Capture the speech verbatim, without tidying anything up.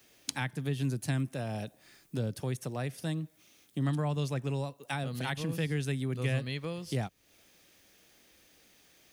Activision's attempt at the Toys to Life thing. You remember all those like little uh, action figures that you would those get? Amiibos? Yeah.